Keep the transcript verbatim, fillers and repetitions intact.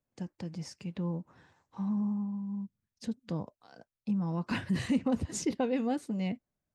だったですけど、ああ、ちょっと、あ今わからない。また調べますね。